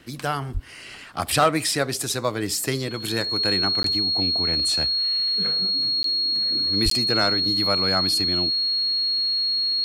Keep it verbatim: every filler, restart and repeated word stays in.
Vítám a přál bych si, abyste se bavili stejně dobře, jako tady naproti u konkurence. Myslíte Národní divadlo, já myslím jenom